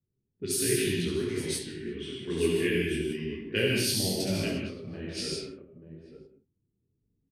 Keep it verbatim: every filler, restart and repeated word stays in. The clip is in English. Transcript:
The station's original studios were located in the then small town of Mesa.